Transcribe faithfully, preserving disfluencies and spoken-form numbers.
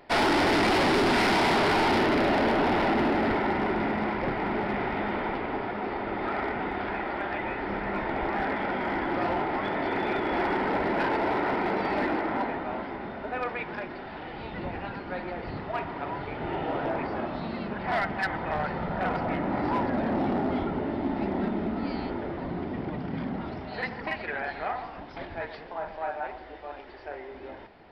This particular aircraft, page five five eight, if I need to say the